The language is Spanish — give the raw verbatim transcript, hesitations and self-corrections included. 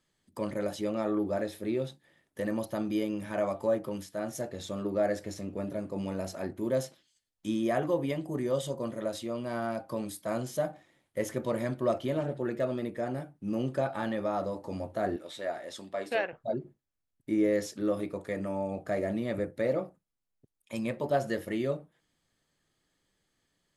Con relación a lugares fríos, tenemos también Jarabacoa y Constanza, que son lugares que se encuentran como en las alturas. Y algo bien curioso con relación a Constanza es que, por ejemplo, aquí en la República Dominicana nunca ha nevado como tal. O sea, es un país Claro. tropical y es lógico que no caiga nieve, pero en épocas de frío